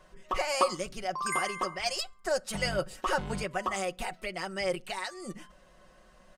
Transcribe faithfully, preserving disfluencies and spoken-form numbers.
है, लेकिन अब की बारी तो मेरी, तो चलो अब मुझे बनना है कैप्टन अमेरिका।